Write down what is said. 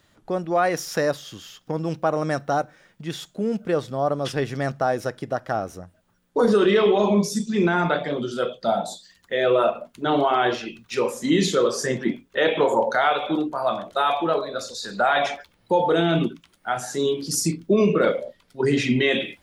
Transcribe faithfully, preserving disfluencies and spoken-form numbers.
quando há excessos, quando um parlamentar descumpre as normas regimentais aqui da Casa? Corregedoria é o órgão disciplinar da Câmara dos Deputados. Ela não age de ofício, ela sempre é provocada por um parlamentar, por alguém da sociedade, cobrando, assim, que se cumpra o regimento